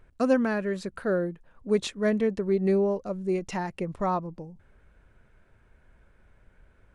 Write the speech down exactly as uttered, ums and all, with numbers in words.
Other matters occurred which rendered the renewal of the attack improbable.